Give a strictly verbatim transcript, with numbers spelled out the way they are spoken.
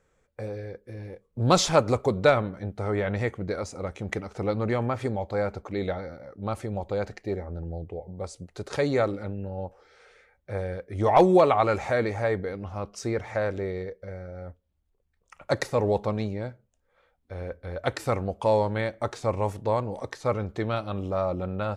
مشهد لقدام انت يعني هيك بدي اسالك يمكن اكثر، لانه اليوم ما في معطيات قليله، ما في معطيات كثيره عن الموضوع، بس بتتخيل انه يعول على الحاله هاي بانها تصير حاله اكثر وطنيه، اكثر مقاومه، اكثر رفضا، واكثر انتماء للناس